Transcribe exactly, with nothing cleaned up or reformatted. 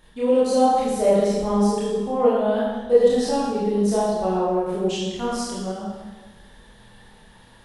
You will observe, he said as he passed to the coroner, that it has certainly been inserted by our unfortunate customer.